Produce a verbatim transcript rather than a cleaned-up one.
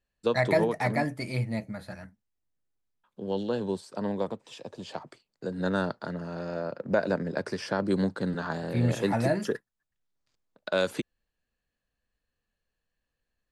بالظبط. وهو اكلت كمان اكلت ايه هناك مثلا؟ والله بص، انا ما جربتش اكل شعبي، لان انا انا بقلق من الاكل الشعبي، وممكن في ع- مش عيلتي تش... حلال؟ آه، في